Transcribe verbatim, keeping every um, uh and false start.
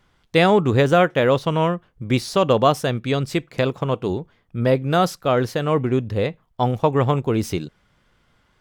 তেওঁ দুহেজাৰ তেৰ চনৰ বিশ্ব দবা চেম্পিয়নশ্বিপ খেলখনতো মেগনাছ কাৰ্লচেনৰ বিৰুদ্ধে অংশগ্ৰহণ কৰিছিল।